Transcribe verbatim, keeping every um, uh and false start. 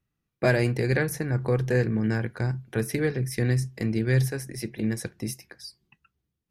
Para integrarse en la corte del monarca, recibe lecciones en diversas disciplinas artísticas.